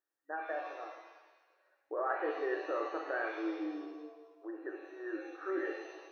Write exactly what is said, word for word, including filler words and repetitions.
Not fast enough. Well, I think it's, so sometimes we we confuse prudence